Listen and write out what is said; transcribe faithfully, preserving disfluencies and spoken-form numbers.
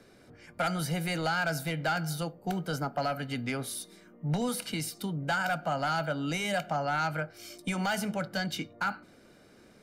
para nos revelar as verdades ocultas na palavra de Deus. Busque estudar a palavra, ler a palavra e, o mais importante, a